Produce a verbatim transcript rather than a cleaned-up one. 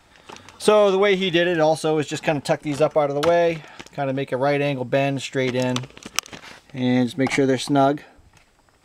So the way he did it also is just kind of tuck these up out of the way, kind of make a right angle bend straight in, and just make sure they're snug.